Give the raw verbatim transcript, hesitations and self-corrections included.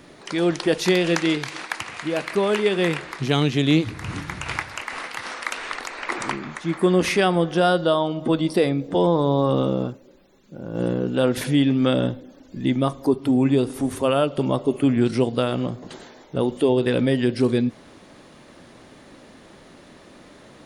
che ho il piacere di, di accogliere Jean-Julie. Ci conosciamo già da un po' di tempo, eh, dal film di Marco Tullio, fu fra l'altro Marco Tullio Giordano, l'autore della Meglio Gioventù.